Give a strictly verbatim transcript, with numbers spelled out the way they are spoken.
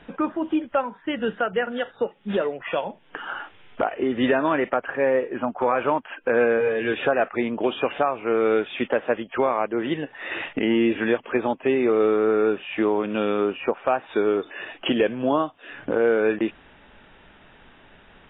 Que faut-il penser de sa dernière sortie à Longchamp? Bah, évidemment, elle n'est pas très encourageante. Euh, le cheval a pris une grosse surcharge euh, suite à sa victoire à Deauville, et je l'ai représenté euh, sur une surface euh, qu'il aime moins. Euh, les